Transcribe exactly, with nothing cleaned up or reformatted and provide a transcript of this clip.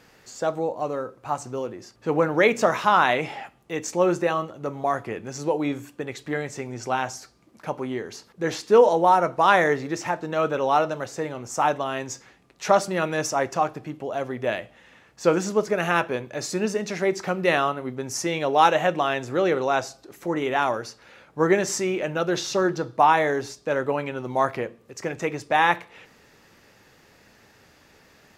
several other possibilities. So when rates are high, it slows down the market. This is what we've been experiencing these last couple years. There's still a lot of buyers. You just have to know that a lot of them are sitting on the sidelines. Trust me on this, I talk to people every day. So this is what's gonna happen. As soon as interest rates come down, and we've been seeing a lot of headlines really over the last forty-eight hours, we're gonna see another surge of buyers that are going into the market. It's gonna take us back